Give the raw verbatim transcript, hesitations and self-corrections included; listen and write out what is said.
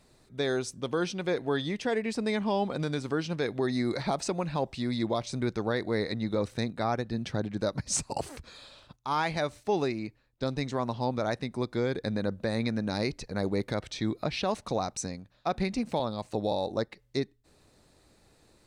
There's the version of it where you try to do something at home, and then there's a version of it where you have someone help you, you watch them do it the right way, and you go, thank God I didn't try to do that myself. I have fully done things around the home that I think look good, and then a bang in the night, and I wake up to a shelf collapsing, a painting falling off the wall. Like, it